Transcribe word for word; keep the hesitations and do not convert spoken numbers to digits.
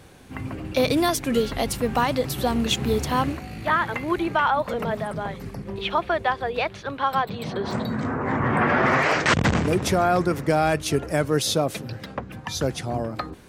Erinnerst du dich, als wir beide zusammen gespielt haben? Ja, Moody war auch immer dabei. Ich hoffe, dass er jetzt im Paradies ist. No child of God should ever suffer such horror.